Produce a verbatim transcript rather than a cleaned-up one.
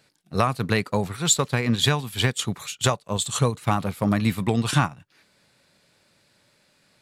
Later bleek overigens dat hij in dezelfde verzetsgroep zat als de grootvader van mijn lieve blonde gade.